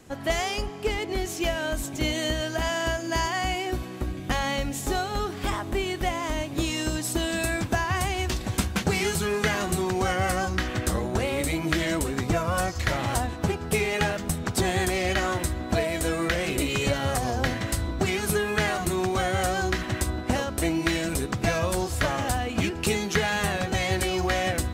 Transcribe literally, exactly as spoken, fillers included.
Thank goodness you're still alive. I'm so happy that you survived. Wheels around the world are waiting here with your car. Pick it up, turn it on, play the radio. Wheels around the world, helping you to go far. You can drive anywhere